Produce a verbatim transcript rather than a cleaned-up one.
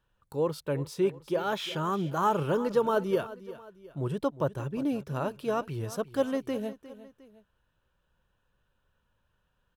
Core-stunt से क्या शानदार रंग जमा दिया! मुझे तो पता भी नहीं था कि आप यह सब कर लेते हैं।